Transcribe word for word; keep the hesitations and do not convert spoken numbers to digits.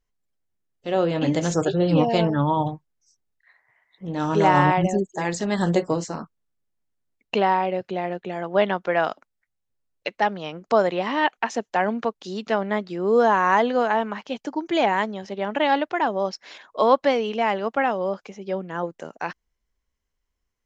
Pero obviamente ¿En nosotros le dijimos que serio? no, no, no vamos a Claro, aceptar semejante cosa. claro, claro, claro. Bueno, pero eh, también podrías a- aceptar un poquito, una ayuda, algo. Además que es tu cumpleaños, sería un regalo para vos. O pedirle algo para vos, qué sé yo, un auto. Ah,